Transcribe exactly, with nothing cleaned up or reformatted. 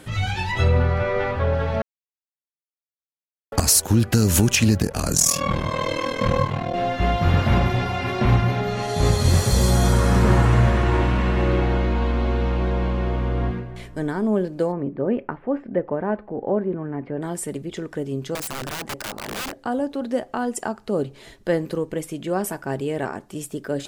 Ascultă vocile de azi. În anul două mii doi a fost decorat cu Ordinul Național Serviciul Credincios al Grad de Cavaler, alături de alți actori, pentru prestigioasa carieră artistică și